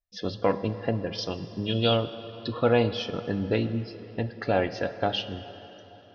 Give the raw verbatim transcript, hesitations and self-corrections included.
He was born in Henderson, New York, to Horatio and Davis and Clarissa Cushman.